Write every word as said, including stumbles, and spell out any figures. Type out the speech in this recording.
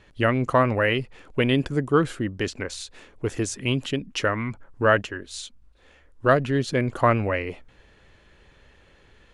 Young Conway went into the grocery business with his ancient chum, Rogers. Rogers and Conway.